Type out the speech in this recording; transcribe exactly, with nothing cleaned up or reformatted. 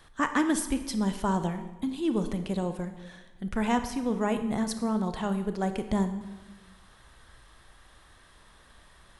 I, I must speak to my father, and he will think it over, and perhaps he will write and ask Ronald how he would like it done.